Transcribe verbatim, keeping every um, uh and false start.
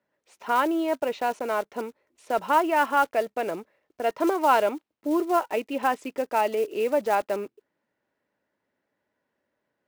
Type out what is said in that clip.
स्थानीयप्रशासनार्थं सभायाः कल्पनं प्रथमवारं पूर्व ऐतिहासिककाले एव जातम्।